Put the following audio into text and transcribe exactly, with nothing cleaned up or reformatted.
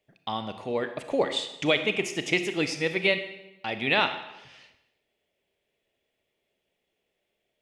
on the court? Of course. Do I think it's statistically significant? I do not.